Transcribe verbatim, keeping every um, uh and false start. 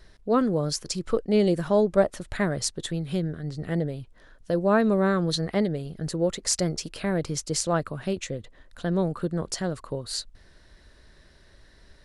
One was that he put nearly the whole breadth of Paris between him and an enemy, though why Morin was an enemy and to what extent he carried his dislike or hatred, Clement could not tell, of course.